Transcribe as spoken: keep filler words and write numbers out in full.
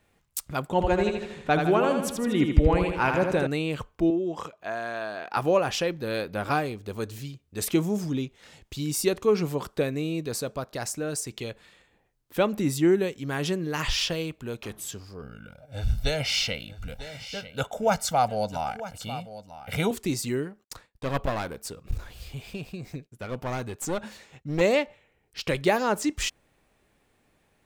Fait que vous comprenez? Fait que voilà un petit peu les points à retenir pour euh, avoir la shape de, de rêve de votre vie, de ce que vous voulez. Puis s'il y a de quoi je veux vous retenir de ce podcast-là, c'est que ferme tes yeux, là, imagine la shape là, que tu veux. Là. The shape. Là. The shape. De quoi tu vas avoir de l'air. Okay? Réouvre tes yeux, tu n'auras pas l'air de ça. Tu n'auras pas l'air de ça. Mais je te garantis, puis